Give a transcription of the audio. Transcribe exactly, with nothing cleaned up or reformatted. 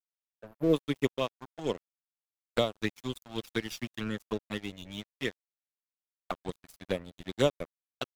В воздухе пахло порохом. Каждый чувствовал, что решительные столкновения неизбежны. А после свидания делегатов